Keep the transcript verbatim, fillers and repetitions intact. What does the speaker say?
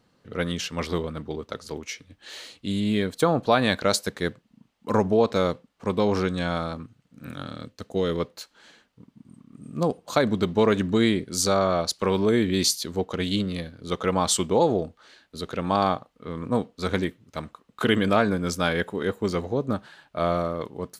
раніше, можливо, не були так залучені. І в цьому плані якраз таки робота, продовження е, такої от, ну, хай буде боротьби за справедливість в Україні, зокрема судову, зокрема, ну, взагалі, там, кримінальну, не знаю, яку, яку завгодно, е, от